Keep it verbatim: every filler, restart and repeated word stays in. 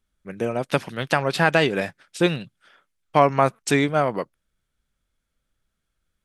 เหมือนเดิมแล้วแต่ผมยังจำรสชาติได้อยู่เลยซึ่งพอมาซื้อมาแบบ